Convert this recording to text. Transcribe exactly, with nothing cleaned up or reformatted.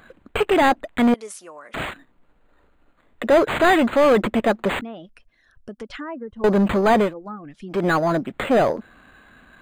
Pick it up, and it is yours. The goat started forward to pick up the snake, but the tiger told him to let it alone if he did not want to be killed.